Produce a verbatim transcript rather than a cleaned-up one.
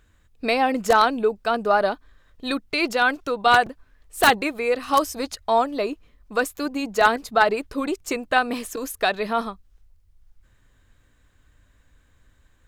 ਮੈਂ ਅਣਜਾਣ ਲੋਕਾਂ ਦੁਆਰਾ ਲੁੱਟੇ ਜਾਣ ਤੋਂ ਬਾਅਦ ਸਾਡੇ ਵੇਅਰਹਾਊਸ ਵਿੱਚ ਆਉਣ ਵਾਲੀ ਵਸਤੂ ਦੀ ਜਾਂਚ ਬਾਰੇ ਥੋੜ੍ਹੀ ਚਿੰਤਾ ਮਹਿਸੂਸ ਕਰ ਰਿਹਾ ਹਾਂ।